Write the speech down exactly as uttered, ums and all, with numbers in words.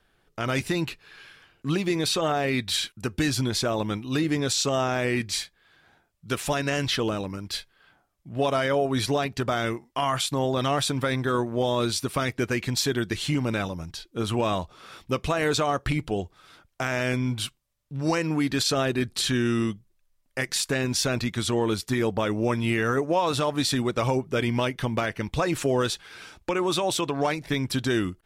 And I think leaving aside the business element, leaving aside the financial element, what I always liked about Arsenal and Arsene Wenger was the fact that they considered the human element as well. The players are people, and when we decided to extend Santi Cazorla's deal by one year, it was obviously with the hope that he might come back and play for us, but it was also the right thing to do.